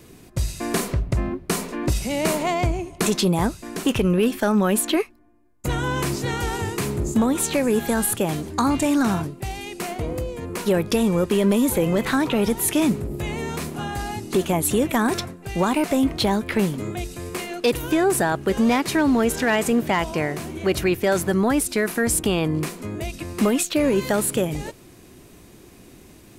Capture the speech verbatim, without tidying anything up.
Did you know you can refill moisture? Moisture Refill Skin all day long. Your day will be amazing with hydrated skin. Because you got Water Bank Gel Cream. It fills up with natural moisturizing factor, which refills the moisture for skin. Moisture Refill Skin.